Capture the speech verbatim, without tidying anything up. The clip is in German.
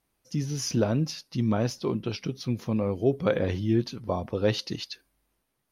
dieses Land die meiste Unterstützung von Europa erhielt, war berechtigt.